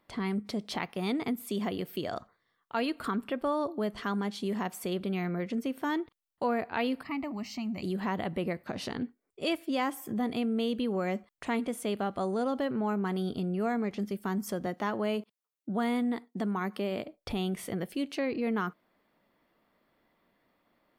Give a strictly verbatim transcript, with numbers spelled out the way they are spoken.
time to check in and see how you feel. Are you comfortable with how much you have saved in your emergency fund? Or are you kind of wishing that you had a bigger cushion? If yes, then it may be worth trying to save up a little bit more money in your emergency fund so that that way, when the market tanks in the future, you're not.